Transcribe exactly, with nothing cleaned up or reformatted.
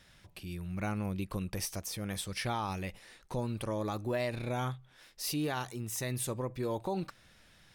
un brano di contestazione sociale contro la guerra, sia in senso proprio concreto